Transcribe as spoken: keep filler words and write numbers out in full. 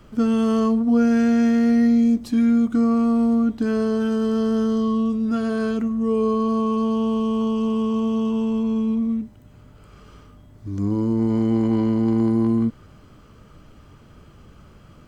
the way to go down that road. Lord,